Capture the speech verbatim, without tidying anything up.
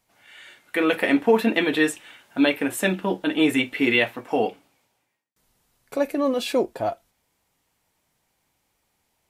We're going to look at important images and making a simple and easy P D F report. Clicking on the shortcut